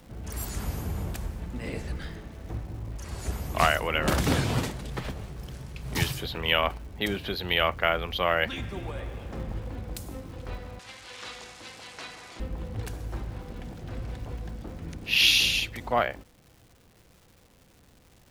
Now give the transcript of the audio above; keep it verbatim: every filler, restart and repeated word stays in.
Nathan. Alright, whatever. He was pissing me off. He was pissing me off, guys. I'm sorry. Lead the way. Shh, be quiet.